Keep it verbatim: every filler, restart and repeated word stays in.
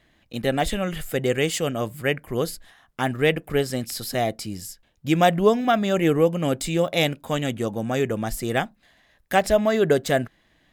International Federation of Red Cross and Red Crescent Societies. Gima duong' mamiyo riwruogno tiyo en konyo jogo moyudo masira kata moyudo chandruok